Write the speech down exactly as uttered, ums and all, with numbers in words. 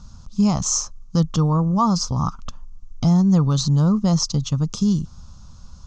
Yes, the door was locked, and there was no vestige of a key.